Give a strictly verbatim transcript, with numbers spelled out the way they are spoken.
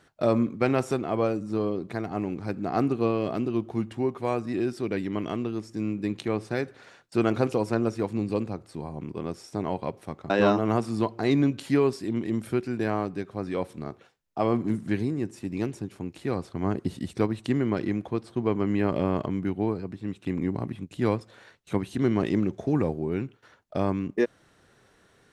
Ähm, wenn das dann aber so, keine Ahnung, halt eine andere, andere Kultur quasi ist oder jemand anderes den, den Kiosk hält, so, dann kann es auch sein, dass sie auf einen Sonntag zu haben. So, das ist dann auch Abfucker. Ah So, und ja. dann hast du so einen Kiosk im, im Viertel, der, der quasi offen hat. Aber wir wir reden jetzt hier die ganze Zeit von Kiosk. Hör mal. Ich, ich glaube, ich gehe mir mal eben kurz rüber bei mir äh, am Büro, habe ich nämlich gegenüber, habe ich einen Kiosk. Ich glaube, ich gehe mir mal eben eine Cola holen. Ähm, Ja.